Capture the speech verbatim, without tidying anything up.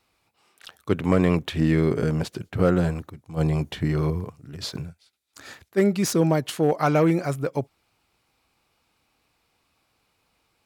Good morning to you, uh, Mister Twala, and good morning to your listeners. Thank you so much for allowing us the opportunity